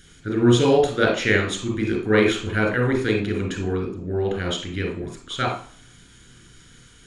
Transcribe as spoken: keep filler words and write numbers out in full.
And the result of that chance would be that Grace would have everything given to her that the world has to give or accept.